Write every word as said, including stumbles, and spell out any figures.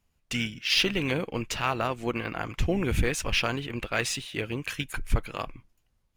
Die Schillinge und Taler wurden in einem Tongefäß wahrscheinlich im Dreißigjährigen Krieg vergraben.